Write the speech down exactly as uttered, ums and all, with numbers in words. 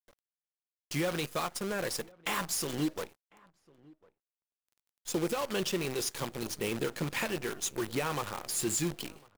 Do you have any thoughts on that? I said, absolutely. So without mentioning this company's name, their competitors were Yamaha, Suzuki,